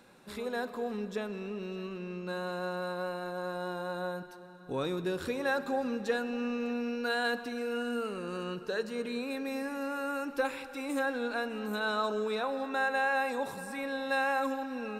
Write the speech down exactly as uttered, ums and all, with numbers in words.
يدخلكم جنات ويدخلكم جنات تجري من تحتها الأنهار يوم لا يخزي الله